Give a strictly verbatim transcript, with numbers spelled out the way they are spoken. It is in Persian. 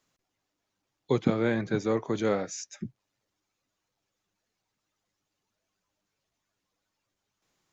اتاق انتظار کجا است؟